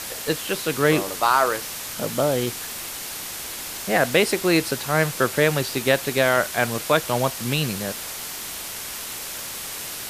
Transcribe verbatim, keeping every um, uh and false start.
it's just a great coronavirus. Oh boy. Yeah, basically it's a time for families to get together and reflect on what the meaning is.